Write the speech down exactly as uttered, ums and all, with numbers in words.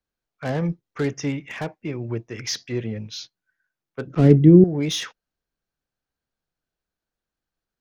I am pretty happy with the experience, but I do wish